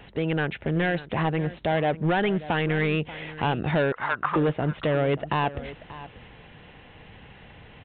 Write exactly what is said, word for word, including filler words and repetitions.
being an entrepreneur, having a startup, running Finery, um, her Clueless on Steroids app.